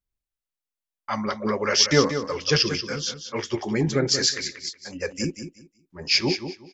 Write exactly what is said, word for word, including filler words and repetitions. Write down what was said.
Amb la col·laboració dels jesuïtes, els documents van ser escrits en llatí, manxú